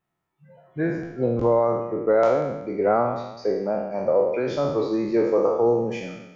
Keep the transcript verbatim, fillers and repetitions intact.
This involved preparing the ground segment and the operational procedure for the whole mission.